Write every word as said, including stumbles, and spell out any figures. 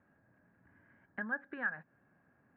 And let's be honest,